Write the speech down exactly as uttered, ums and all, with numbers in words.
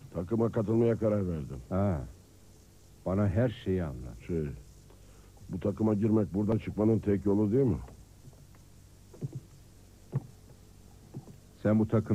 Takıma katılmaya karar verdim. Ha. Bana her şeyi anlat. Şey, bu takıma girmek buradan çıkmanın tek yolu değil mi? Sen bu takım